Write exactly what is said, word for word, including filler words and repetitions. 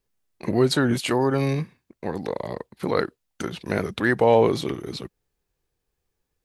Wizard is Jordan, or the, I feel like this man, the three ball is a is a